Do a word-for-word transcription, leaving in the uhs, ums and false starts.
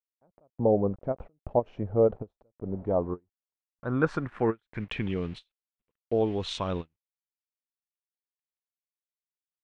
At that moment Catherine thought she heard her step in the gallery, and listened for its continuance. All was silent.